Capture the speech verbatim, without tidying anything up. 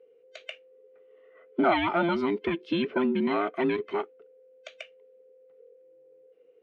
na Amazon tokki fombina America.